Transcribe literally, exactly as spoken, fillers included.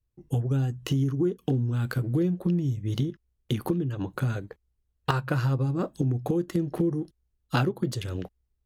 obwatirwe omu mwaka gw'enkumi ibiri ikumi na mukaaga akahababa omu kooti enkuru arikugira ngu